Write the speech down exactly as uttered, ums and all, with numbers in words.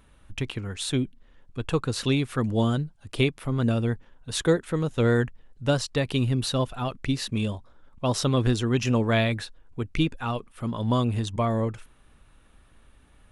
particular suit, but took a sleeve from one, a cape from another, a skirt from a third, thus decking himself out piecemeal, while some of his original rags would peep out from among his borrowed